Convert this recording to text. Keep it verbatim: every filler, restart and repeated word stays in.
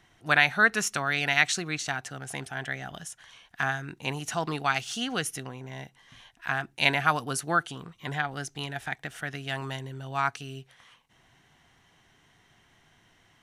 When I heard the story, and I actually reached out to him, his name's Andre Ellis, um, and he told me why he was doing it um, and how it was working and how it was being effective for the young men in Milwaukee.